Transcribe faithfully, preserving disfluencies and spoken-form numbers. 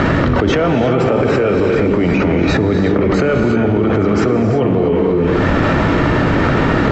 Хоча може статися зовсім по-іншому. І сьогодні про це будемо говорити з Василем Горбаловим.